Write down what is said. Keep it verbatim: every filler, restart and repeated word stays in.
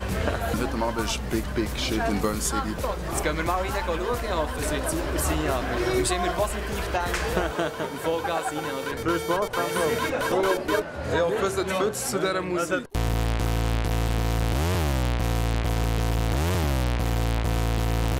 Heute Abend ist Big Big Shit in Bern City. Jetzt gehen wir mal rein schauen. Ich hoffe, es wird super sein. Aber du musst immer positiv denken und Vollgas rein, oder? Viel Spaß, danke. Ich hoffe, es hat Mütze zu dieser Musik.